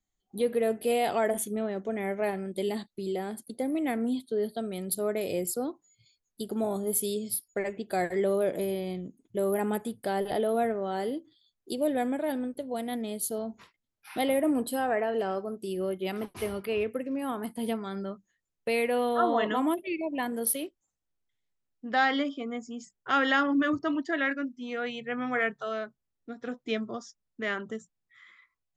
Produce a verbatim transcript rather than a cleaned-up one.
Yo creo que ahora sí me voy a poner realmente las pilas y terminar mis estudios también sobre eso. Y como vos decís, practicar lo, eh, lo gramatical a lo verbal y volverme realmente buena en eso. Me alegro mucho de haber hablado contigo. Yo ya me tengo que ir porque mi mamá me está llamando. Ah, Pero bueno, vamos a seguir hablando, ¿sí? dale, Génesis. Hablamos, me gusta mucho hablar contigo y rememorar todos nuestros tiempos de antes.